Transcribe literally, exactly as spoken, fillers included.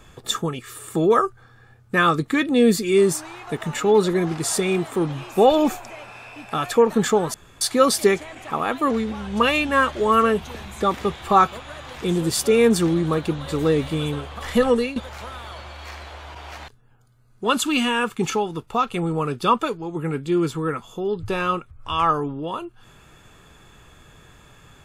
twenty-four. Now, the good news is the controls are going to be the same for both uh, Total Control and Skill Stick. However, we might not want to dump the puck into the stands, or we might get a delay game penalty. Once we have control of the puck and we want to dump it, what we're going to do is we're going to hold down R one.